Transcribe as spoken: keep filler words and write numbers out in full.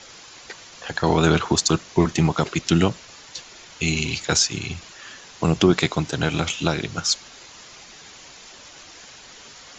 Acabo de ver justo el último capítulo y casi, bueno, tuve que contener las lágrimas.